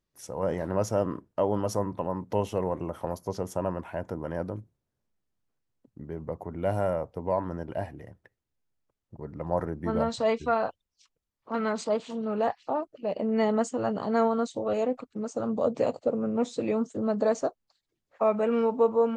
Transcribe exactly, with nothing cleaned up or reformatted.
سواء يعني مثلا أول مثلا تمنتاشر ولا خمستاشر سنة من حياة البني آدم بيبقى كلها طباع من الأهل يعني، واللي مر بيه بقى. انا شايفة انا شايفة انه لا، لان مثلا انا وانا صغيرة كنت مثلا بقضي اكتر من نص اليوم في المدرسة، فعقبال ما بابا